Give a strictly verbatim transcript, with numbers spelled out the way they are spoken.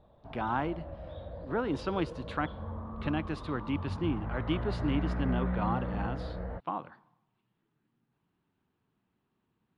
guide, really in some ways to track, connect us to our deepest need. Our deepest need is to know God as Father.